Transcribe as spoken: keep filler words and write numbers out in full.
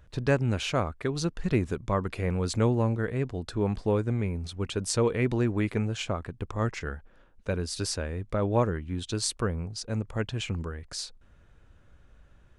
To deaden the shock, it was a pity that Barbicane was no longer able to employ the means which had so ably weakened the shock at departure, that is to say, by water used as springs and the partition breaks.